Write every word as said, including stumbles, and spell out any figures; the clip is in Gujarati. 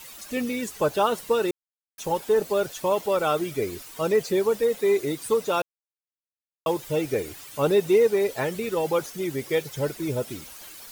વેસ્ટ ઇન્ડિઝ પચાસ પર છોતેર પર છ પર આવી ગઈ અને છેવટે તે એકસો ચાર આઉટ થઈ ગઈ અને દેવે એન્ડી રોબર્ટ્સની વિકેટ ઝડપી હતી.